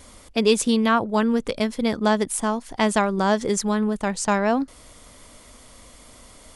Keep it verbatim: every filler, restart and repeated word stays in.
And is he not one with the infinite love itself, as our love is one with our sorrow?